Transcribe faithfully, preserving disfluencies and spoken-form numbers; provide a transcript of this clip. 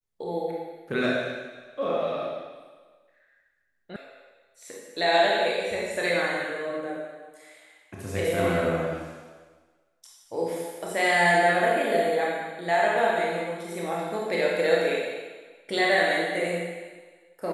Pero la... ah, Sí, la verdad que es extrema la pregunta. esta es extrema, la verdad. Em, uf, o sea, la verdad que la de la larva me dio muchísimo asco, pero creo que claramente